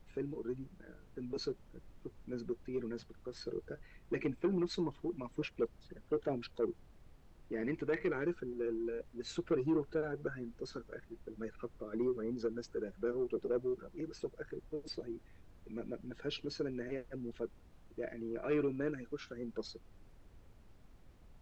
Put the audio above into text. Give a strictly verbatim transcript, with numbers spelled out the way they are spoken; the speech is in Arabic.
فيلم اوريدي تنبسط، ناس بتطير وناس بتكسر وبتاع، لكن الفيلم نفسه ما فيهوش ما فيهوش بلوت، يعني البلوت بتاعه مش قوي. يعني انت داخل عارف ال- ال- السوبر هيرو بتاعك ده هينتصر في اخر الفيلم، هيتحط عليه وهينزل ناس تدغدغه وتضربه ومش ايه، بس هو في اخر القصه هي ما, ما ما فيهاش مثلا نهايه مفاجاه. يعني ايرون مان هيخش هينتصر،